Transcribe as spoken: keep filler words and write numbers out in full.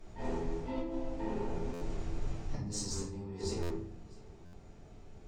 And this is the new museum.